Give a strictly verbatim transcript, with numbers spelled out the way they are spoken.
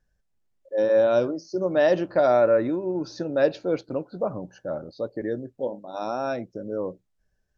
É, aí o ensino médio, cara, e o ensino médio foi aos troncos e barrancos, cara. Eu só queria me formar, entendeu?